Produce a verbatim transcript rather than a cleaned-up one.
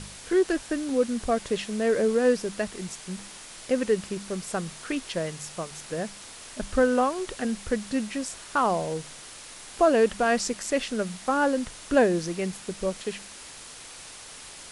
Through the thin wooden partition there arose at that instant, evidently from some creature ensconced there, a prolonged and prodigious howl, followed by a succession of violent blows against the partition.